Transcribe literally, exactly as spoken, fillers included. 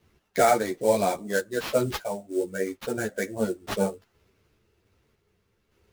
隔離個男人一身臭狐味，真係頂佢唔順